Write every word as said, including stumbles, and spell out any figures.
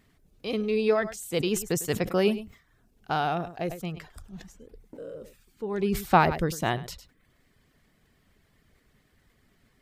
in New York City specifically, uh, I think what is it, uh, forty-five percent